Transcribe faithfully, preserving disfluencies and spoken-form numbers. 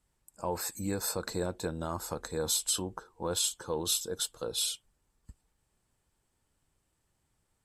Auf ihr verkehrt der Nahverkehrszug West Coast Express.